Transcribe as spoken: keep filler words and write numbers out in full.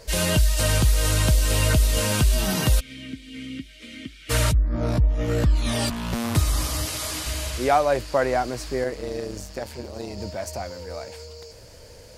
The Yacht Life party atmosphere is definitely the best time of your life.